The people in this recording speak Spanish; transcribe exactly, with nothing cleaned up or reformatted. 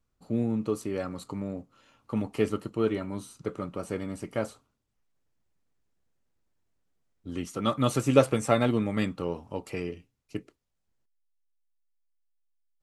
juntos y veamos cómo, cómo qué es lo que podríamos de pronto hacer en ese caso. Listo. No, no sé si lo has pensado en algún momento o qué, qué-